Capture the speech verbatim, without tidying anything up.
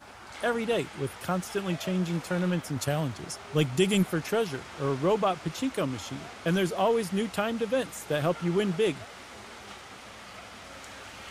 Every day, with constantly changing tournaments and challenges, like digging for treasure or a robot pachinko machine. And there's always new timed events that help you win big.